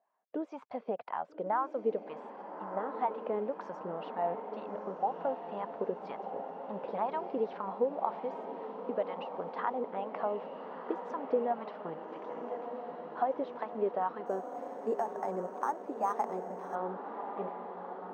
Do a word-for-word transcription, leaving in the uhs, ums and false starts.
Du siehst perfekt aus, genauso wie du bist. In nachhaltiger Luxusloungewear, die in Europa fair produziert wird. In Kleidung, die dich vom Homeoffice über den spontanen Einkauf bis zum Dinner mit Freunden begleitet. Heute sprechen wir darüber, wie aus einem zwanzig Jahre alten Traum ein